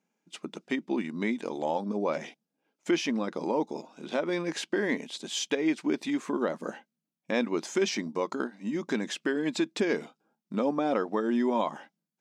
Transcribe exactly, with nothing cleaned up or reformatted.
It's with the people you meet along the way. Fishing like a local is having an experience that stays with you forever. And with Fishing Booker, you can experience it too, no matter where you are.